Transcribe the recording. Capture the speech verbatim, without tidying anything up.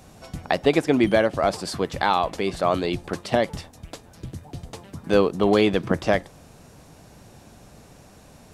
I think it's going to be better for us to switch out based on the protect, the the way the protect